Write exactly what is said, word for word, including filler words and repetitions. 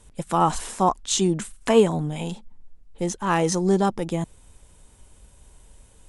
If I thought you'd fail me." His eyes lit up again.